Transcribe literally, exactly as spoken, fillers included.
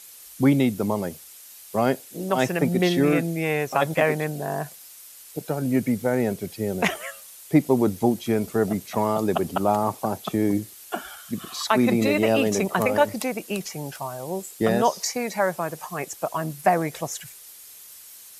We need the money, right? Not I in a million years I'm going in there. But darling, you'd be very entertaining. People would vote you in for every trial. They would laugh at you. I could do the eating. I think I could do the eating trials. Yes. I'm not too terrified of heights, but I'm very claustrophobic.